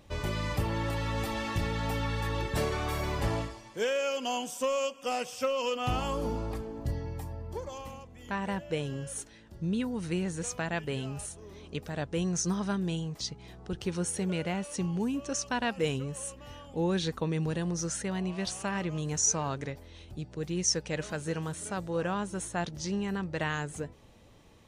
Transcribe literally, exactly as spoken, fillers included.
Eu não sou cachorro, não. Parabéns, mil vezes parabéns. E parabéns novamente, porque você merece muitos parabéns. Hoje comemoramos o seu aniversário, minha sogra, e por isso eu quero fazer uma saborosa sardinha na brasa.